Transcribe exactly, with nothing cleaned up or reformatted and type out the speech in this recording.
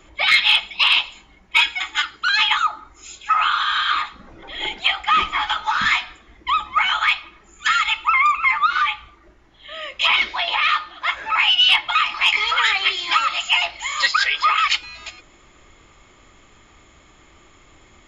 That is it! This is the final straw! You guys are the ones who ruined Sonic for everyone! Can't we have a three D environment for Sonic? Just change it.